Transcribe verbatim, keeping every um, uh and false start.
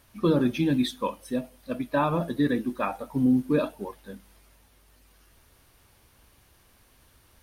Piccola regina di Scozia, abitava ed era educata comunque a corte.